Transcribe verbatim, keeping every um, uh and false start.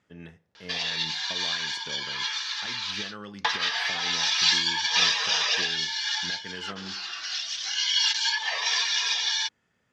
and alliance building. I generally don't find that to be an attractive mechanism.